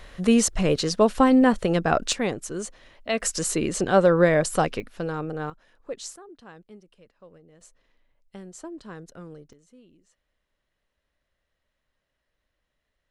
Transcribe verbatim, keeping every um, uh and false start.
These pages will find nothing about trances, ecstasies, and other rare psychic phenomena, which sometimes indicate holiness and sometimes only disease.